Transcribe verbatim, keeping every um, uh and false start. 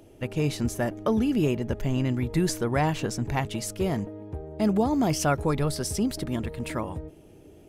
medications that alleviated the pain and reduced the rashes and patchy skin. And while my sarcoidosis seems to be under control,